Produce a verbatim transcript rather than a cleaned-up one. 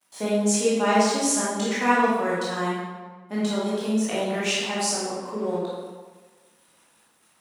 Things he advised his son to travel for a time, until the king's anger should have somewhat cooled.